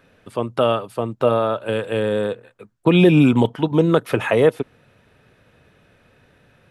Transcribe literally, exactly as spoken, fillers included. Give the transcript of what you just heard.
فانت فانت آه، آه، كل المطلوب منك في الحياة في